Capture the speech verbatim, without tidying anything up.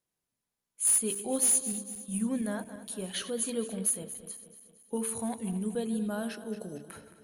C'est aussi Yuna qui a choisi le concept, offrant une nouvelle image au groupe.